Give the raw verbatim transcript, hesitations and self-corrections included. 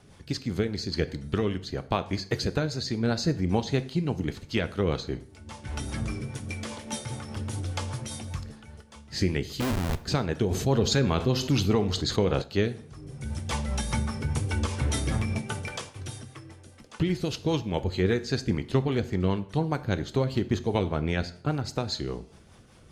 της κυβέρνησης για την πρόληψη απάτης εξετάζεται σήμερα σε δημόσια κοινοβουλευτική ακρόαση. Συνεχίζει να αυξάνεται ο φόρος αίματος στους δρόμους της χώρας και πλήθος κόσμου αποχαιρέτησε στη Μητρόπολη Αθηνών τον μακαριστό Αρχιεπίσκοπο Αλβανίας Αναστάσιο.